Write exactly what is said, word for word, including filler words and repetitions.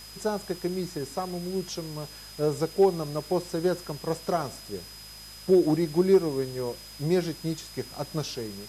Венецианская комиссия самым лучшим законом на постсоветском пространстве по урегулированию межэтнических отношений.